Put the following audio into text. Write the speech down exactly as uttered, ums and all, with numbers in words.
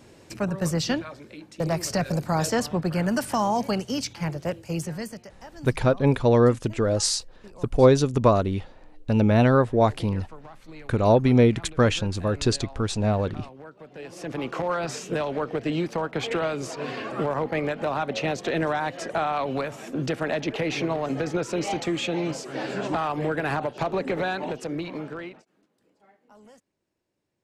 For the position. The next step in the process will begin in the fall when each candidate pays a visit to Evansville. The cut and color of the dress, the poise of the body, and the manner of walking could all be made expressions of artistic personality. They'll work with the symphony chorus, they'll work with the youth orchestras. We're hoping that they'll have a chance to interact uh, with different educational and business institutions. Um, we're going to have a public event that's a meet and greet.